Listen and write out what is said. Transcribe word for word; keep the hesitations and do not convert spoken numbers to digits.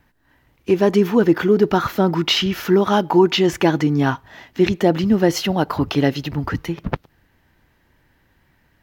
Évadez-vous avec l'eau de parfum Gucci Flora Gorgeous Gardenia, véritable innovation à croquer la vie du bon côté.